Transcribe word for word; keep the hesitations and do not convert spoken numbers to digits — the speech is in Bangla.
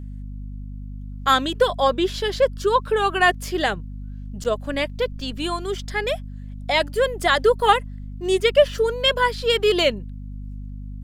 আমি তো অবিশ্বাসে চোখ রগড়াচ্ছিলাম যখন একটা টিভি অনুষ্ঠানে একজন জাদুকর নিজেকে শূন্যে ভাসিয়ে দিলেন!